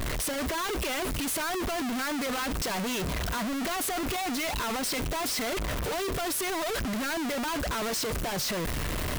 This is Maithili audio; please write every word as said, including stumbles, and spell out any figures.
सरकार के किसान पर ध्यान देबाक चाही आ हुनका सबके जे आवश्यकता छै ओहि पर सेहो ध्यान देबाक आवश्यकता छै।